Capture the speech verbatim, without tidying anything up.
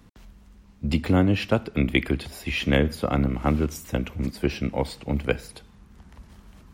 Die kleine Stadt entwickelte sich schnell zu einem Handelszentrum zwischen Ost und West.